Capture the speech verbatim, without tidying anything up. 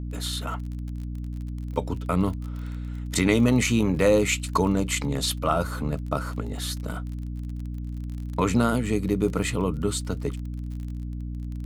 Esa. Pokud ano, přinejmenším déšť konečně spláchne pach města. Možná, že kdyby pršelo dostatečně